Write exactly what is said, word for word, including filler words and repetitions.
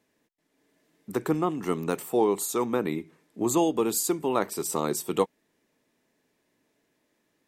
The conundrum that foiled so many was all but a simple exercise for Doctor